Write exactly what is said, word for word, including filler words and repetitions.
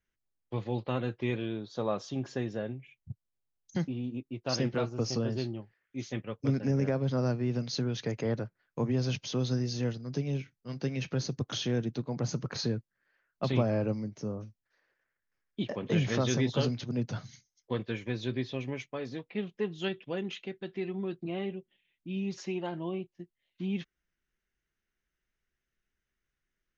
para voltar a ter, sei lá, cinco seis anos e, e estar Sem em casa sem fazer preocupações. nenhum. E sem Nem, preocupações, nem é. ligavas nada à vida, não sabias o que é que era. Ouvias as pessoas a dizer, não tenhas, não tenhas pressa para crescer e tu com pressa para crescer. Opa, Sim. era muito. E A quantas vezes eu infância é uma disse, coisa ao- muito bonita. quantas vezes eu disse aos meus pais, eu quero ter dezoito anos, que é para ter o meu dinheiro e ir sair à noite e ir